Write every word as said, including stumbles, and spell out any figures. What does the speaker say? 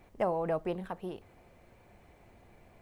เดี๋ยวเดี๋ยวปริ้นค่ะพี่